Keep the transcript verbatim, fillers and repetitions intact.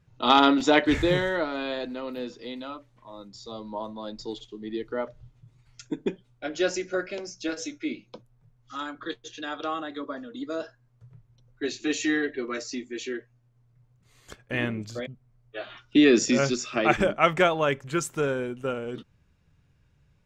I'm Zachary Thayer, uh, known as A-Nub on some online social media crap. I'm Jesse Perkins, Jesse P. I'm Christian Avedon, I go by Nodiva. Chris Fisher, go by Steve Fisher. And right? Yeah, he is. He's uh, just hiding. I, I've got like just the the